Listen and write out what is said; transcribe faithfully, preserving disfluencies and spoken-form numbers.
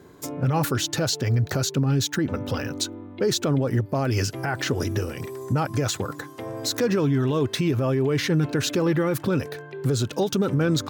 and offers testing and customized treatment plans based on what your body is actually doing, not guesswork. Schedule your low T evaluation at their Skelly Drive clinic. Visit ultimate mens